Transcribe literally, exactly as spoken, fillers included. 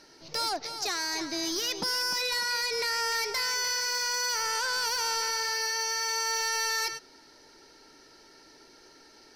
तो चांद ये बोला नादान,